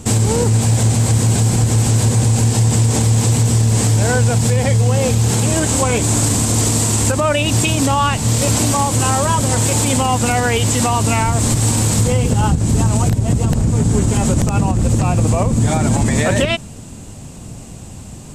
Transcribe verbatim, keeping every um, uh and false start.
There's a big wake, huge wake. It's about eighteen knots, fifteen miles an hour, around there, fifteen miles an hour, eighteen miles an hour. Big, uh, yeah, I want to head down the quick so we can have the sun on this side of the boat. Got it, homie. Hit okay. it.